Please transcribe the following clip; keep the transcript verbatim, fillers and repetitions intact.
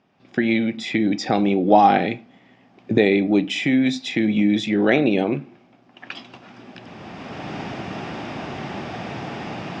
for you to tell me why they would choose to use uranium